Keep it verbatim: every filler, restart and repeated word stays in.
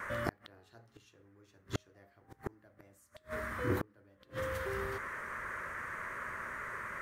একটা সাদৃশ্য এবং বৈসাদৃশ্য দেখাবো কোনটা বেস্ট কোনটা বেটার।